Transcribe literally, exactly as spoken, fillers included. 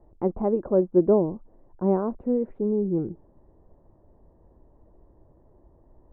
As Tabby closed the door, I asked her if she knew him.